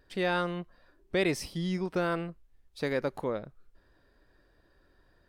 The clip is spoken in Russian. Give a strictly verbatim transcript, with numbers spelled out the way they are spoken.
Пэрис Хилтон, всякое такое.